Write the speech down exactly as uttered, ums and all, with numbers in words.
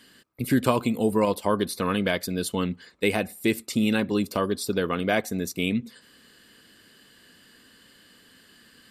If you're talking overall targets to running backs in this one, they had fifteen, I believe, targets to their running backs in this game.